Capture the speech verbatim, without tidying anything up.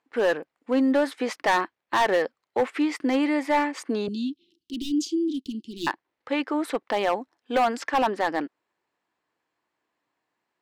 फोर विंड'ज भिस्टा आरो अफिस नैरोजा स्नि नि गोदानसिन रोखोमफोरा फैगौ सप्तायाव लन्च खालामजागोन।